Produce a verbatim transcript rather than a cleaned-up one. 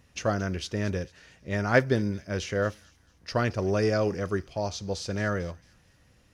try and understand it. And I've been, as sheriff, trying to lay out every possible scenario.